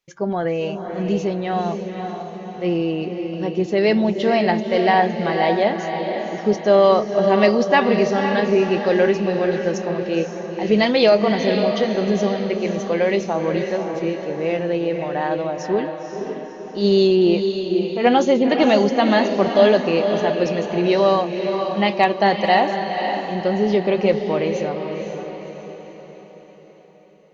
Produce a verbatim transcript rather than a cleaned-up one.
Es como de un diseño de, o sea, que se ve mucho en las telas malayas y justo, o sea, me gusta porque son así de que colores muy bonitos, como que al final me llegó a conocer mucho, entonces son de que mis colores favoritos, así de que verde, morado, azul. Y, pero no sé, siento que me gusta más por todo lo que, o sea, pues me escribió una carta atrás, entonces yo creo que por eso.